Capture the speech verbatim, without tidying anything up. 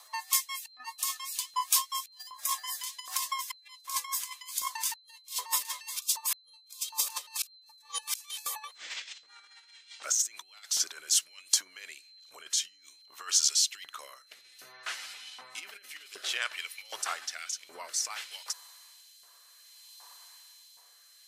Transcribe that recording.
A single accident is one too many when it's you versus a streetcar. Even if you're the champion of multitasking while sidewalks